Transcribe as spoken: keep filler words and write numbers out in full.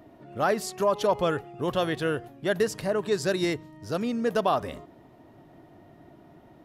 Rice straw chopper, rotavator या disc harrow के जरिए जमीन में दबा दें।